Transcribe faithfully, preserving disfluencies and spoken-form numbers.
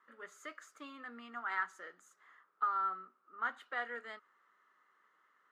with sixteen amino acids, um, much better than